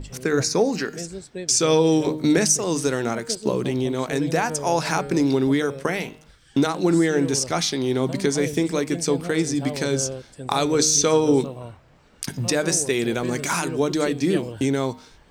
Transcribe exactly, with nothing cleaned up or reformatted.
their soldiers. So missiles that are not exploding, you know, and that's all happening when we are praying, not when we are in discussion, you know, because I think like it's so crazy because I was so devastated. I'm like, God, what do I do? You know,